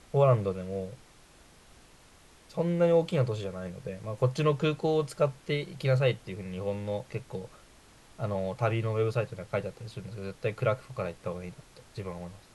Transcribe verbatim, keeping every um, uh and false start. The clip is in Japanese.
ポーランドでもそんなに大きな都市じゃないので、まあ、こっちの空港を使って行きなさいっていうふうに日本の結構あの旅のウェブサイトには書いてあったりするんですけど、絶対クラクフから行った方がいいなと自分は思います。